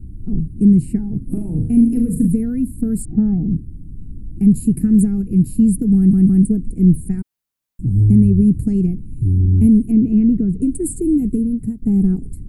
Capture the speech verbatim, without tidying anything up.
in the show. Oh. And it was the very first time. And she comes out and she's the one on flipped and fell. Oh. And they replayed it. Mm. And, and Andy goes, interesting that they didn't cut that out.